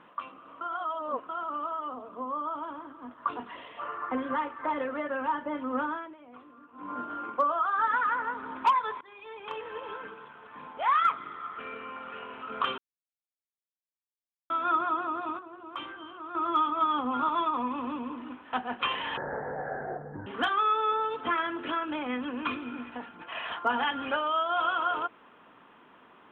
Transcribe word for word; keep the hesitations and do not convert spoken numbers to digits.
Oh, oh, oh. And like that river I've been running. Oh, ever since. Yeah. Long time coming, but I know